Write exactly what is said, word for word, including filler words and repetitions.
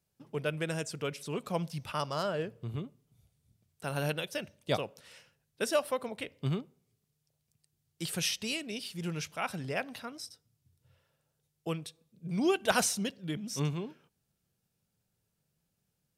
Und dann, wenn er halt zu Deutsch zurückkommt, die paar Mal, mhm. dann hat er halt einen Akzent. Ja. So. Das ist ja auch vollkommen okay. Mhm. Ich verstehe nicht, wie du eine Sprache lernen kannst und nur das mitnimmst, mhm.